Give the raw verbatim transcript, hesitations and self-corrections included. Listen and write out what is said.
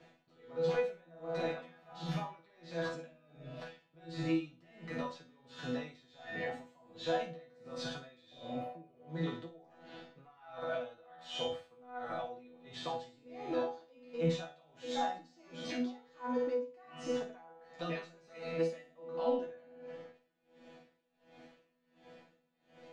Maar dat is even wat een vrouwelijk zegt, uh, mensen die denken dat ze bij ons genezen zijn, of van zij denkt dat ze genezen zijn, onmiddellijk door naar uh, de arts of naar al die instanties die nee, nog in Zuidoost zijn. Dus ze gaan met medicatiegebruik. Dat ja, is, er zijn ook andere